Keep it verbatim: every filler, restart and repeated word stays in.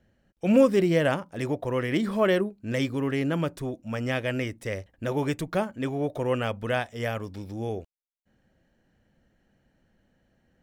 Ũmũthĩ rĩera rĩgũkorwo rĩrĩ ihoreru na igũrũ rĩna matu manyaganĩte, na gũgĩtuka nĩ gũgũkorwo na mbura ya rũthuthuũ.